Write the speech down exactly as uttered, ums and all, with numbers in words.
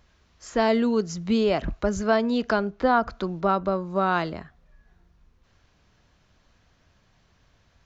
салют сбер позвони контакту баба валя